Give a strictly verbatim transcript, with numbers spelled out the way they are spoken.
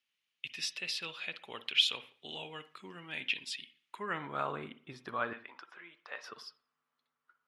It is tehsil headquarters of Lower Kurram Agency. Kurram Valley is divided into three tehsils.